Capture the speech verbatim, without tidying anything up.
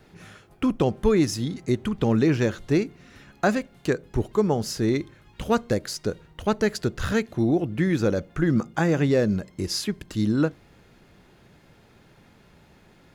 tout en poésie et tout en légèreté, avec, pour commencer, trois textes, trois textes très courts, dus à la plume aérienne et subtile